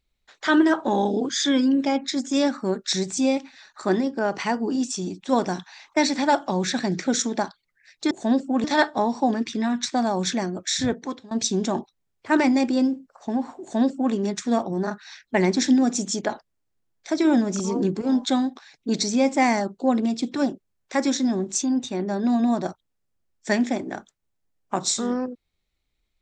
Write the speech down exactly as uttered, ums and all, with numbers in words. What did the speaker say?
他们的藕是应该直接和直接和那个排骨一起做的，但是它的藕是很特殊的，就红狐狸它的藕和我们平常吃到的藕是两个是不同的品种。他们那边红红狐里面出的藕呢，本来就是糯叽叽的，它就是糯叽叽，你不用蒸，你直接在锅里面去炖，它就是那种清甜的、糯糯的、粉粉的，好吃。嗯，